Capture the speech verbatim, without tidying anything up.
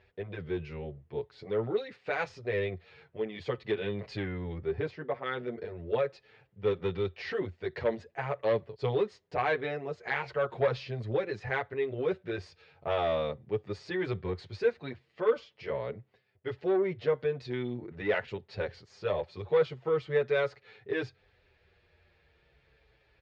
individual books. And they're really fascinating when you start to get into the history behind them and what the, the, the truth that comes out of them. So let's dive in. Let's ask our questions. What is happening with this, uh, with the series of books, specifically First John, before we jump into the actual text itself? So the question first we have to ask is,